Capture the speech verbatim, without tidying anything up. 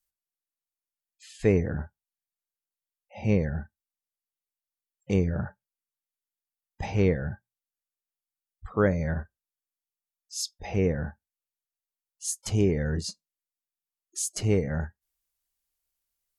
fair, hair, air, pair, prayer, spare, stairs, stare.